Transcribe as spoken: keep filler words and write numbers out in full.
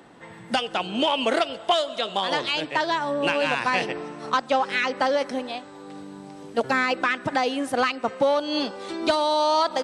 đăng tầm mom răng pơn chẳng mong là anh tới ôi một cây ọt vô ai tới khơi nhé được ai ban phát đây lanh và pôn vô